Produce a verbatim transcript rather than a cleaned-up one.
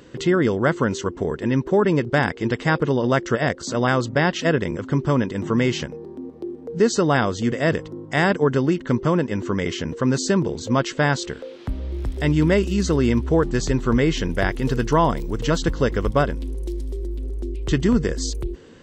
material reference report and importing it back into Capital Electra X allows batch editing of component information. This allows you to edit, add or delete component information from the symbols much faster. And you may easily import this information back into the drawing with just a click of a button. To do this,